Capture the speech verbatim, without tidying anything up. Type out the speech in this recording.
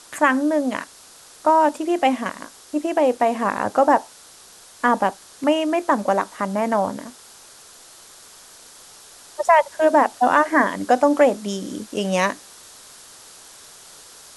ครั้งหนึ่งอ่ะก็ที่พี่ไปหาที่พี่ไปไปหาก็แบบอ่าแบบไม่ไม่ต่ำกว่าหลักพันแน่นอนนะเพราะฉะนั้นคือแบบแล้วอาหารก็ต้องเกรดดีอย่างเงี้ย